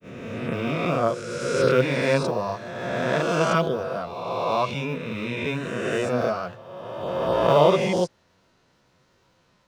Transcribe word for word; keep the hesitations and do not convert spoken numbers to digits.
All the people